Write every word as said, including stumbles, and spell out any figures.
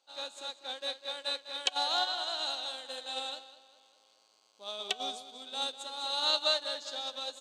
कसा कडकड कडाडला पाऊस फुलाचा वर्षाव